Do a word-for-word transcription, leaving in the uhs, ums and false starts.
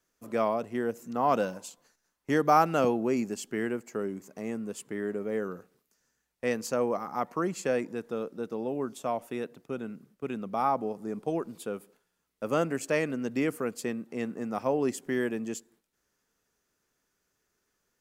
God heareth not us. Hereby know we the spirit of truth and the spirit of error. And so I appreciate that the that the Lord saw fit to put in put in the Bible the importance of of understanding the difference in, in, in the Holy Spirit and just